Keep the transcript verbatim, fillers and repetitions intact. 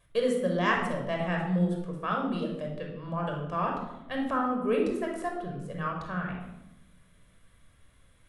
It is the latter that have most profoundly affected modern thought and found greatest acceptance in our time.